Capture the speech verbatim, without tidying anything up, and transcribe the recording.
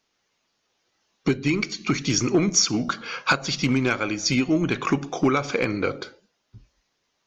Bedingt durch diesen Umzug hat sich die Mineralisierung der Club-Cola verändert.